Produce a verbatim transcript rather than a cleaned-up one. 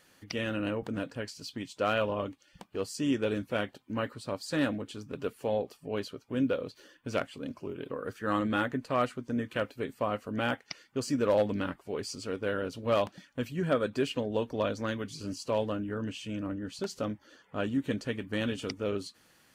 again and I open that text-to-speech dialog, you'll see that in fact Microsoft Sam, which is the default voice with Windows, is actually included. Or if you're on a Macintosh with the new Captivate five for Mac, you'll see that all the Mac voices are there as well. If you have additional localized languages installed on your machine, on your system, uh, you can take advantage of those